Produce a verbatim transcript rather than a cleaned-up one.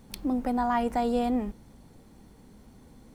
มึงเป็นอะไรใจเย็น